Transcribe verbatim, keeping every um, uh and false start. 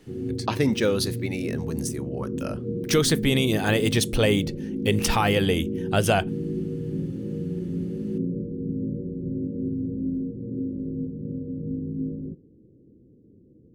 I think Joseph Being Eaten wins the award, though. Joseph Being Eaten, and it just played entirely as a...